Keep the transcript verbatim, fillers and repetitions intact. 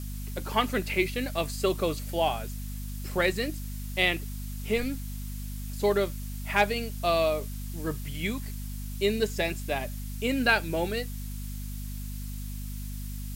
a confrontation of Silco's flaws present, and him sort of having a rebuke in the sense that in that moment